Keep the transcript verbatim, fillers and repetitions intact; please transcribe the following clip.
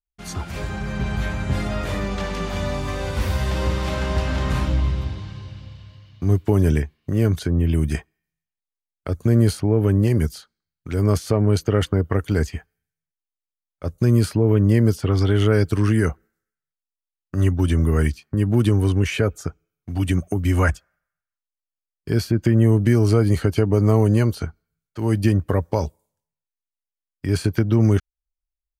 Мы поняли, немцы не люди. Отныне слово «немец» для нас самое страшное проклятие. Отныне слово «немец» разряжает ружье. Не будем говорить, не будем возмущаться, будем убивать. Если ты не убил за день хотя бы одного немца, твой день пропал. Если ты думаешь,